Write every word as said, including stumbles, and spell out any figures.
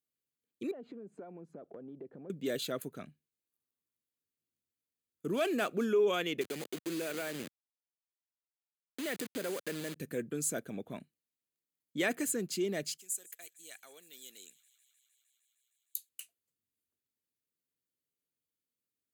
Ina shirin samun saƙonni daga mabiya shafukan. Ruwan na ɓullowa ne daga maɓulɓular ramin. Ina tattara waɗannan takardun sakamakon. Ya kasance yana cikin sarƙaƙiya a wannan yanayin.